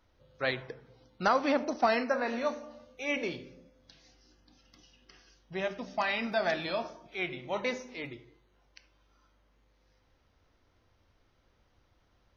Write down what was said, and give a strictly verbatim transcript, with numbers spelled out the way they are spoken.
Right. Now we have to find the value of A D. We have to find the value of A D. What is A D?